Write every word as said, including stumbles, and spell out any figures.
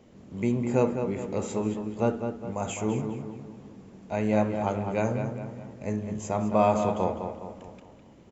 beancurd with assorted mushroom, Ayam Panggang, and Sambal Sotong.